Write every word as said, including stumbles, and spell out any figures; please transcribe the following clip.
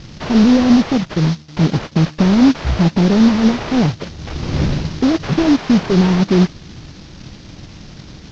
خليها مقدم الأخطار خطر على حياتك. يدخل في صناعة